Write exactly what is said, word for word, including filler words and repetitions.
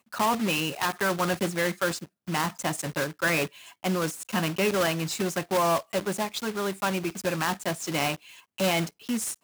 called me after one of his very first math tests in third grade and was kind of giggling. And she was like, well, it was actually really funny because we had a math test today. And he's